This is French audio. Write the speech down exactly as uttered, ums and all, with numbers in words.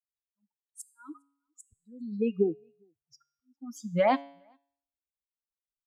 Donc, ça, c'est de l'ego. Parce qu'on considère